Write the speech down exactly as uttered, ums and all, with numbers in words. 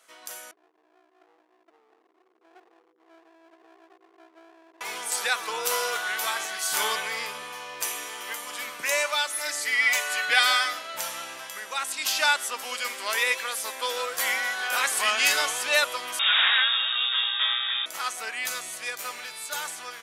Святой, превознесенный, мы будем превозносить Тебя, мы восхищаться будем Твоей красотой. Осени нас светом, озари нас светом лица своего.